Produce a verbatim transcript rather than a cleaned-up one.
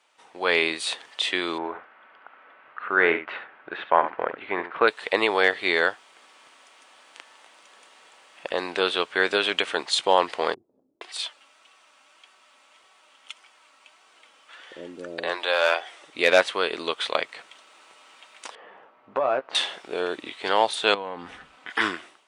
ways to create the spawn point. You can click anywhere here, and those up here, those are different spawn points. And, uh, and uh, yeah, that's what it looks like. But there, you can also um,